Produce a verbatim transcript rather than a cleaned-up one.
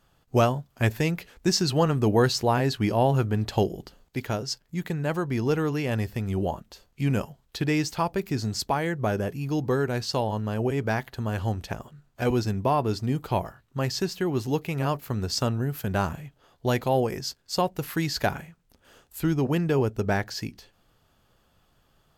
Well, I think this is one of the worst lies we all have been told, because you can never be literally anything you want. You know, today's topic is inspired by that eagle bird I saw on my way back to my hometown. I was in Baba's new car. My sister was looking out from the sunroof and I, like always, sought the free sky through the window at the back seat.